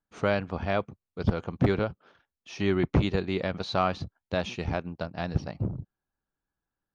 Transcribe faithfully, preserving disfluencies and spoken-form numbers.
friend for help with her computer, she repeatedly emphasized that she hadn't done anything.